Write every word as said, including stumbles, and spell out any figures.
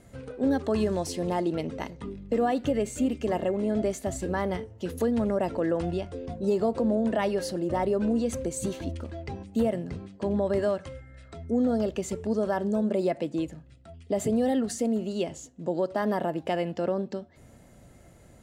un apoyo emocional y mental. Pero hay que decir que la reunión de esta semana, que fue en honor a Colombia, llegó como un rayo solidario muy específico, tierno, conmovedor, uno en el que se pudo dar nombre y apellido. La señora Luceni Díaz, bogotana radicada en Toronto,